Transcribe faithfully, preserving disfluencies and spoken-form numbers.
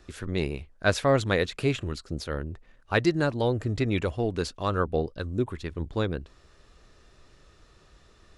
For me, as far as my education was concerned, I did not long continue to hold this honorable and lucrative employment.